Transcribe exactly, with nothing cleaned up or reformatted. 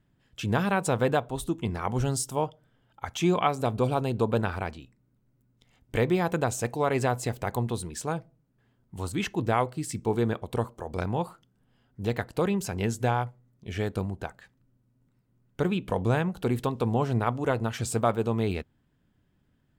Či nahrádza veda postupne náboženstvo a či ho azda v dohľadnej dobe nahradí. Prebieha teda sekularizácia v takomto zmysle? Vo zvyšku dávky si povieme o troch problémoch, vďaka ktorým sa nezdá, že je tomu tak. Prvý problém, ktorý v tomto môže nabúrať naše sebavedomie, je